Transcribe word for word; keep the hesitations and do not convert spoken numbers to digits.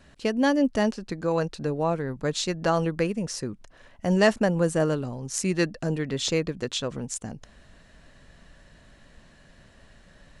He had not intended to go into the water, but she had donned her bathing suit and left Mademoiselle alone, seated under the shade of the children's tent.